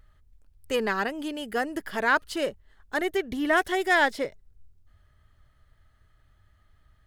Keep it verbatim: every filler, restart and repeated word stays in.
તે નારંગીની ગંધ ખરાબ છે અને તે ઢીલા થઈ ગયા છે.